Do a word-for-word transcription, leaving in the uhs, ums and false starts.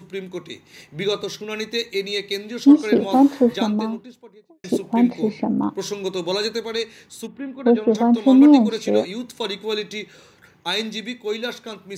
Supreme কোর্টে বিগত শুনানিতে এ নিয়ে কেন্দ্রীয় সরকারের মত জানতে নোটিশ পাঠিয়েছে সুপ্রিম কোর্ট। প্রসঙ্গত বলা যেতে পারে সুপ্রিম কোর্টে জনস্বার্থ মামলাটি করেছিল ইউথ ফর ইকুয়ালিটি আইনজীবী কৈলাসকান্ত